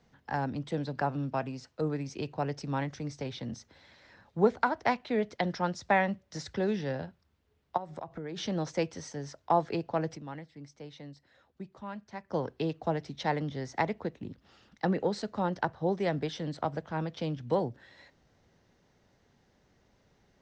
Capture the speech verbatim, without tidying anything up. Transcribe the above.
um, in terms of government bodies over these air quality monitoring stations. Without accurate and transparent disclosure of operational statuses of air quality monitoring stations, we can't tackle air quality challenges adequately. And we also can't uphold the ambitions of the climate change bill